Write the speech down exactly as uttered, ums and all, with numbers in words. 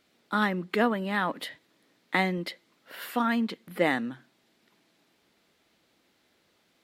I'm going out and find them.